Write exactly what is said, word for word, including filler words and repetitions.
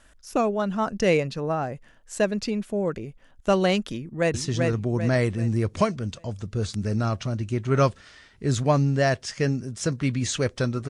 So one hot day in July, seventeen forty, the lanky, red... The decision red, that the board red, made red, in the appointment of the person they're now trying to get rid of is one that can simply be swept under the